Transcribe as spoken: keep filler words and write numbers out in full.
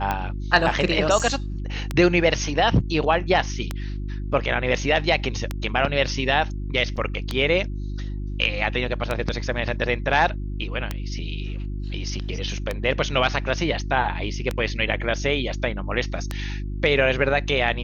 a, a la gente. Críos. En todo caso, de universidad igual ya sí. Porque en la universidad ya quien, se, quien va a la universidad ya es porque quiere, eh, ha tenido que pasar ciertos exámenes antes de entrar y bueno, y si, y si quieres suspender, pues no vas a clase y ya está. Ahí sí que puedes no ir a clase y ya está y no molestas. Pero es verdad que a